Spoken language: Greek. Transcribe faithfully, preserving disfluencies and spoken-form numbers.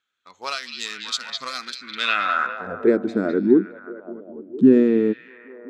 Αγόραγε μέσα πρόγραμμα μέσα στην ημέρα τρία τέσσερα Red Bull και